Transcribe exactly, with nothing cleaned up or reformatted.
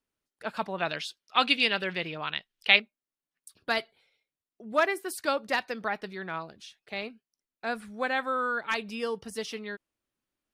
a couple of others. I'll give you another video on it. Okay. But what is the scope, depth, and breadth of your knowledge? Okay. Of whatever ideal position you're